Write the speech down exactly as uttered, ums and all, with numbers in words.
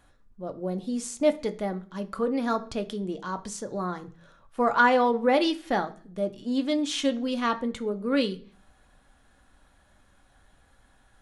But when he sniffed at them, I couldn't help taking the opposite line, for I already felt that even should we happen to agree,